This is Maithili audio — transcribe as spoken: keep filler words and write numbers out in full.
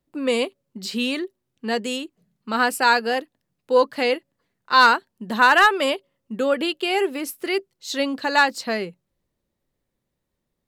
मे झील, नदी, महासागर, पोखरि आ धारा मे डोड़ी केर विस्तृत शृंखला छै।